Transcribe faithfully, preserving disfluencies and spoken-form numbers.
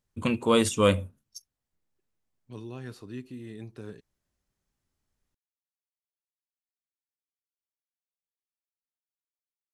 يكون كويس شويه. والله يا صديقي انت